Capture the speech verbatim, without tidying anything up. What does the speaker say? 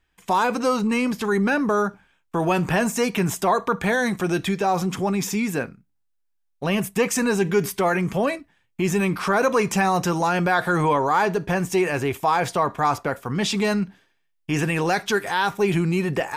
Five of those names to remember for when Penn State can start preparing for the two thousand twenty season. Lance Dixon is a good starting point. He's an incredibly talented linebacker who arrived at Penn State as a five-star prospect from Michigan. He's an electric athlete who needed to